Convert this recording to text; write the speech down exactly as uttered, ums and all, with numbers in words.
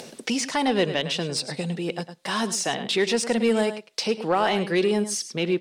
these kind of inventions are going to be a godsend. You're just going to be like, take raw ingredients, maybe